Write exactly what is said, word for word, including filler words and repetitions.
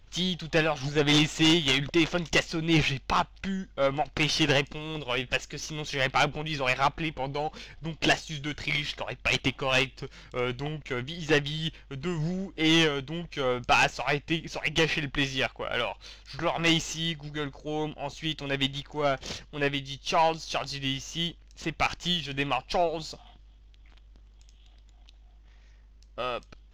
Si tout à l'heure je vous avais laissé, il y a eu le téléphone qui a sonné, j'ai pas pu euh, m'empêcher de répondre, et parce que sinon si j'avais pas répondu ils auraient rappelé pendant, donc l'astuce de triche qui aurait pas été correcte, euh, donc vis-à-vis -vis de vous, et euh, donc euh, bah ça aurait été, ça aurait gâché le plaisir quoi. Alors je le remets ici, Google Chrome, ensuite on avait dit quoi? On avait dit Charles, Charles il est ici, c'est parti, je démarre Charles. Hop.